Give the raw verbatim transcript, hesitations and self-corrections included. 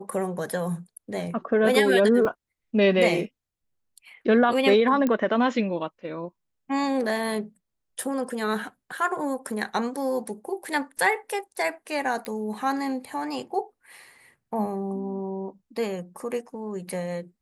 그런 거죠. 네. 아, 그래도 왜냐면은 연락, 네네. 네. 연락 왜냐면 매일 하는 거 대단하신 것 같아요. 음, 네. 저는 그냥 하, 하루 그냥 안부 묻고 그냥 짧게 짧게라도 하는 편이고 어, 네. 그리고 이제